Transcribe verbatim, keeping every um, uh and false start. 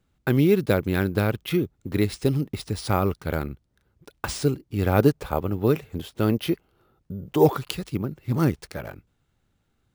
امیر درمیانہٕ دار چھ گرٛیستین ہنٛد استحصال کران تہٕ اصل ارادٕ تھاون وٲلۍ ہندوستٲنۍ چھ دوکھٕ کھیتھ یمن حمایت کران۔